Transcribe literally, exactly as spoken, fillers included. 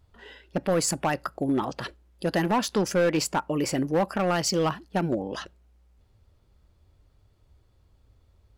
ja poissa paikkakunnalta, joten vastuu Ferdistä oli sen vuokralaisilla ja mulla.